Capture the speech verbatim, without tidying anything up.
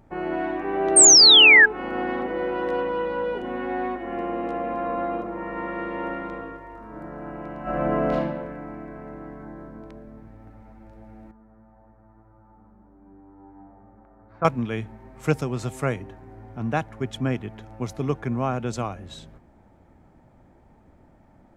Suddenly, Frithha was afraid, and that which made it was the look in Rhyada's eyes.